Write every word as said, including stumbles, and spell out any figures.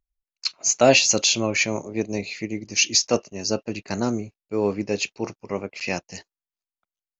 Staś zatrzymał się w jednej chwili, gdyż istotnie, za pelikanami było widać purpurowe kwiaty.